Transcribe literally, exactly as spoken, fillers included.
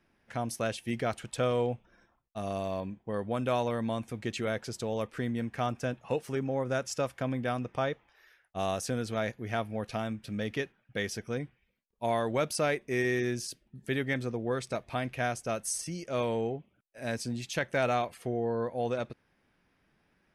com slash vgotwato, um, where one dollar a month will get you access to all our premium content. Hopefully more of that stuff coming down the pipe uh, as soon as I, we have more time to make it, basically. Our website is videogamesartheworst dot pinecast dot co, and so you check that out for all the episodes.